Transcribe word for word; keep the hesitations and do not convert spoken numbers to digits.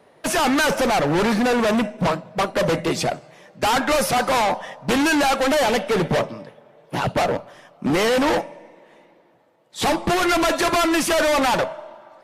అమ్మేస్తున్నారు. ఒరిజినల్ అన్ని పక్క పెట్టేశారు. దాంట్లో సగం బిల్లు లేకుండా వెనక్కి వెళ్ళిపోతుంది వ్యాపారం. నేను సంపూర్ణ మద్యపాన నిషేధం అన్నాడు.